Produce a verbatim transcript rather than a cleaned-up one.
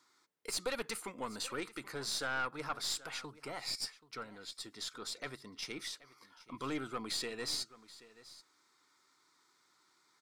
It's a bit of a different one this week because uh, we have a special guest joining us to discuss everything Chiefs. And believe us when we say this,